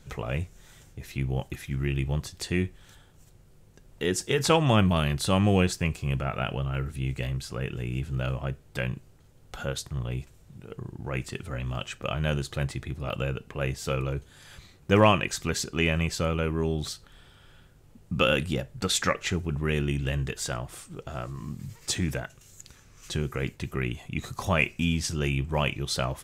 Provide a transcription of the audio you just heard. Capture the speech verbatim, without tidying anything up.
play if you want, if you really wanted to. It's it's on my mind, so I'm always thinking about that when I review games lately, even though I don't personally rate it very much. But I know there's plenty of people out there that play solo. There aren't explicitly any solo rules, but yeah, the structure would really lend itself um, to that to a great degree. You could quite easily write yourself